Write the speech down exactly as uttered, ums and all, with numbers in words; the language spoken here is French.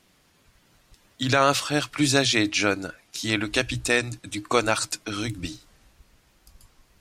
Il a un frère plus âgé, John, qui est le capitaine du Connacht Rugby.